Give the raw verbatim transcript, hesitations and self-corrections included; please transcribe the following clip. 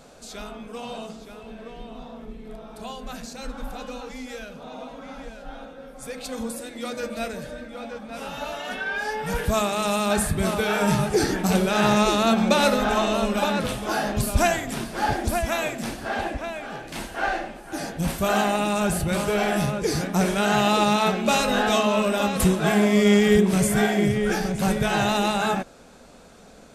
شمران تا محشر به فداییه، ذکر حسین یادت نره. نفس بده علم بردارم، حسین حسین، نفس بده علم بردارم تو این مسیر قدم.